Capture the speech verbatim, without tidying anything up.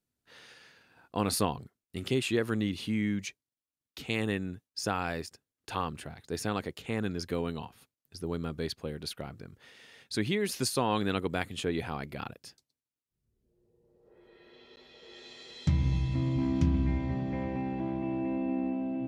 on a song, in case you ever need huge cannon-sized tom tracks. They sound like a cannon is going off, is the way my bass player described them. So here's the song, and then I'll go back and show you how I got it.